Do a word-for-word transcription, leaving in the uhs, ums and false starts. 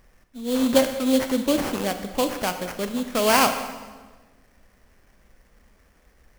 And what do you get from Mister Bushy at the post office? What did he throw out?